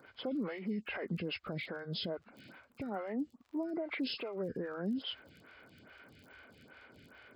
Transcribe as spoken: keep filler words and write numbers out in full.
Suddenly he tightened his pressure and said, "Darling, why don't you stow your earrings?"